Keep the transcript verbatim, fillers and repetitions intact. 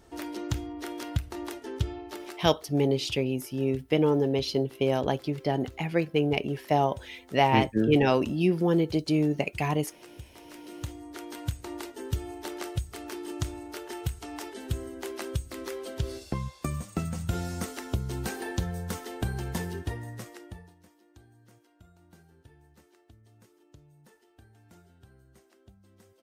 helped ministries, you've been on the mission field, like you've done everything that you felt that, hmm you know, you wanted to do, that God is